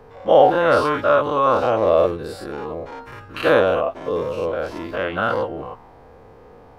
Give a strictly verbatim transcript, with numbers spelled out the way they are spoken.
もうね、そういったことがあるんですけれども、で、どうでしょうね、言いたいなと思う。